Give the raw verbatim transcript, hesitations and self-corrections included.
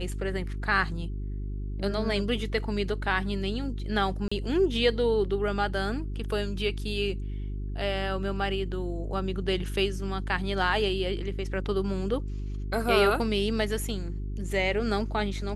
por exemplo, carne. Eu não hum. lembro de ter comido carne nenhum dia. Não, comi um dia do, do Ramadã, que foi um dia que é, o meu marido, o amigo dele, fez uma carne lá, e aí ele fez pra todo mundo. Uhum. E aí eu comi, mas assim, zero, não, a gente não